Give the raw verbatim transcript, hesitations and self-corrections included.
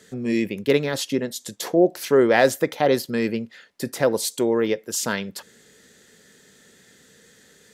moving, getting our students to talk through as the cat is moving to tell a story at the same time.